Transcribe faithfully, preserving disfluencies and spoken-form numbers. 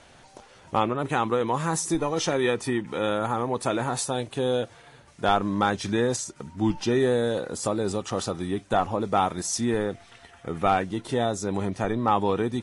ممنونم که همراه ما هستید. آقا شریعتی، همه مطلع هستن که در مجلس بودجه سال هزار و چهارصد و یک در حال بررسیه و یکی از مهمترین مواردی